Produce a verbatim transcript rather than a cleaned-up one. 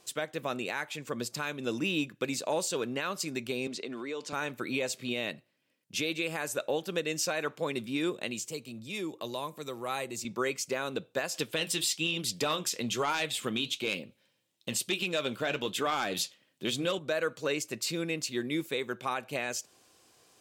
perspective on the action from his time in the league, but he's also announcing the games in real time for E S P N. J J has the ultimate insider point of view, and he's taking you along for the ride as he breaks down the best defensive schemes, dunks, and drives from each game. And speaking of incredible drives, there's no better place to tune into your new favorite podcast